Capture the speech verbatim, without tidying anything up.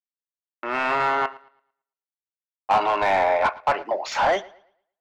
うーん。あのね、やっぱりもう最